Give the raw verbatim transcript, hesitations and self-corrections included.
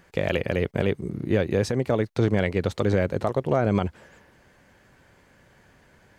Eli, eli, eli, ja, ja se, mikä oli tosi mielenkiintoista, oli se, että, että alkoi tulla enemmän